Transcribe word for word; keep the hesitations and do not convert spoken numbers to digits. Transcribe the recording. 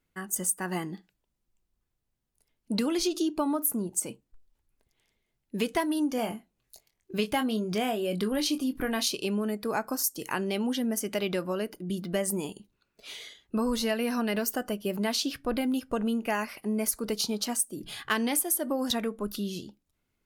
Cesta ven. Důležití pomocníci. Vitamin D. Vitamin D je důležitý pro naši imunitu a kosti a nemůžeme si tedy dovolit být bez něj. Bohužel jeho nedostatek je v našich podnebných podmínkách neskutečně častý a nese sebou řadu potíží.